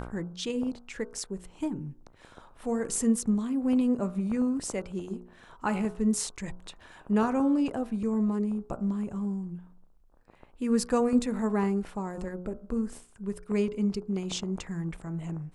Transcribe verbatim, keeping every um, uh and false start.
her jade tricks with him. For since my winning of you, said he, I have been stripped not only of your money, but my own. He was going to harangue farther, but Booth, with great indignation, turned from him.